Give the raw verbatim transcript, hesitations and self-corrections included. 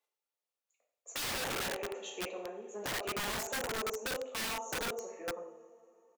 Zwei Verspätungen sind auf die Leistung unseres Luftraums zurückzuführen.